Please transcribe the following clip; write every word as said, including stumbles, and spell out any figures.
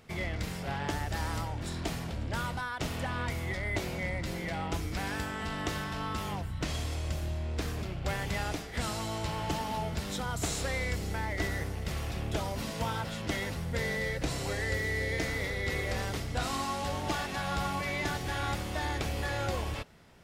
Inside out, another dying in your mouth. When you come to see me, don't watch me fade away. And though I know you're nothing new,